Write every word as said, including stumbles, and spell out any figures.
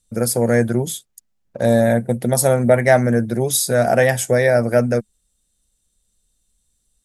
مدرسة ورايا دروس. آه كنت مثلا برجع من الدروس، آه، أريح شوية، أتغدى.